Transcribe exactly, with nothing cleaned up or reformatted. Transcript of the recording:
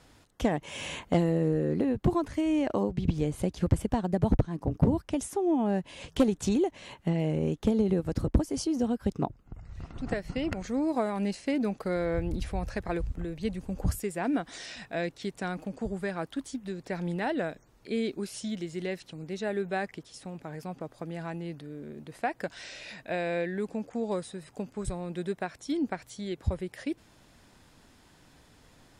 Euh, le, pour entrer au B B S, il faut passer par d'abord par un concours. Quels sont, euh, quel est-il euh, Quel est le, votre processus de recrutement? Tout à fait, bonjour. En effet, donc euh, il faut entrer par le, le biais du concours Sésame, euh, qui est un concours ouvert à tout type de terminale, et aussi les élèves qui ont déjà le bac et qui sont par exemple en première année de, de fac. Euh, le concours se compose en, de deux parties, une partie épreuve écrite